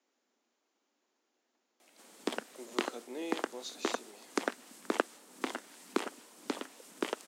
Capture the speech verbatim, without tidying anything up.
В выходные после семи.